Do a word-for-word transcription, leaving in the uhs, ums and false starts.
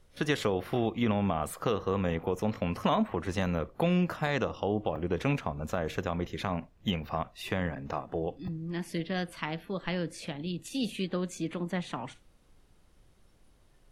世界首富伊隆马斯克和美国总统特朗普之间的公开的毫无保留的争吵呢，在社交媒体上引发轩然大波。嗯，那随着财富还有权力继续都集中在少数